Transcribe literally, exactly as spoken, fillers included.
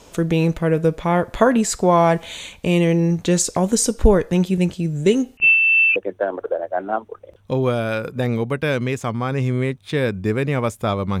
for being part of the par party squad and just all the support. Thank you, thank you, thank you. ඔව් දැන් ඔබට මේ සම්මානය හිමි වෙච්ච දෙවැනි අවස්ථාව මම